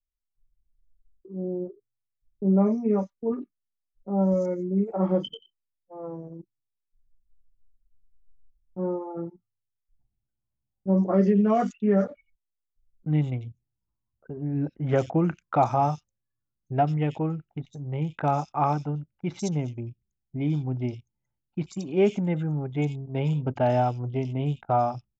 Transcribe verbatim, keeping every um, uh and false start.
م لم يقل آآ لي أحد آآ آآ no, I did not hear. नहीं, नहीं। ल यकुल कहा, लम यकुल किस नहीं कहा, अहदुन किसी ने भी, ली मुझे, किसी एक ने भी मुझे नहीं बताया, मुझे नहीं कहा